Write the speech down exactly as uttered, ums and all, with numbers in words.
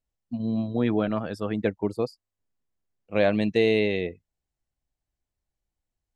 muy buenos esos intercursos. Realmente